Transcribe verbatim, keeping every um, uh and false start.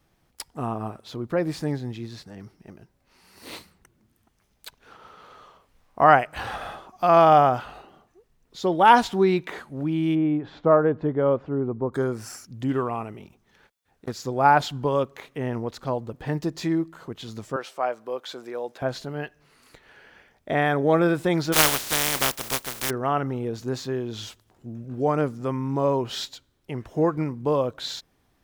Uh, so we pray these things in Jesus' name. Amen. All right. Uh, so last week we started to go through the book of Deuteronomy. It's the last book in what's called the Pentateuch, which is the first five books of the Old Testament. And one of the things that I was saying about the book of Deuteronomy is this is one of the most important books